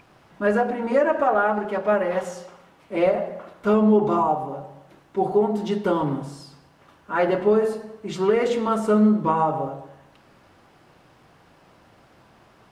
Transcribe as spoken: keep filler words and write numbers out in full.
Mas a primeira palavra que aparece é Tamobhava, por conta de tamas. Aí depois, Shleshmasanbhava,